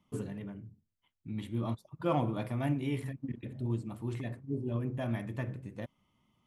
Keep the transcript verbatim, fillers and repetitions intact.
غالبا. مش بيبقى مسكر، وبيبقى كمان ايه، خالي من اللاكتوز، ما فيهوش لاكتوز لو انت معدتك بتتعب.